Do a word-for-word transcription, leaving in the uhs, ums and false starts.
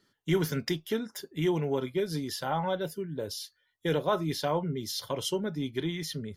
Yiwet n tikkelt, yiwen n urgaz yesɛa ala tullas, irɣa ad yesɛu mmi-s, xersum ad d-yegri yisem-is.